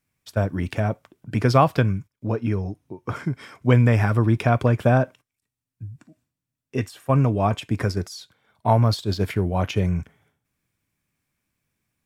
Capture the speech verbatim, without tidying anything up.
that recap, because often what you'll, when they have a recap like that, it's fun to watch because it's almost as if you're watching